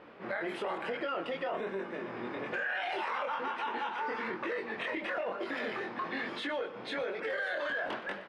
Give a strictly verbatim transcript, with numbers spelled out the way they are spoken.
That's strong. Keep going, keep going. Keep going. Chew it, chew it.